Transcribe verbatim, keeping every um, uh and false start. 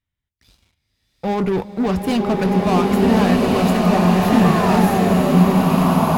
Och då återigen koppla tillbaka till det här att åstadkomma det fina.